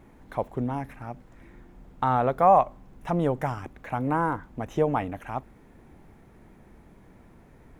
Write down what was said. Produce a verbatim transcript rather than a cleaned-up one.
ขอบคุณมากครับอ่าแล้วก็ถ้ามีโอกาสครั้งหน้ามาเที่ยวใหม่นะครับ